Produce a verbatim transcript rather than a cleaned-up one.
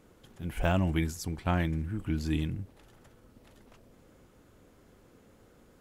Entfernung wenigstens so einen kleinen Hügel sehen.